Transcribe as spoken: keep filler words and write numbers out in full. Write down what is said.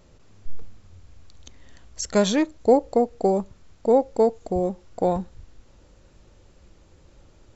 скажи ко ко ко ко ко ко ко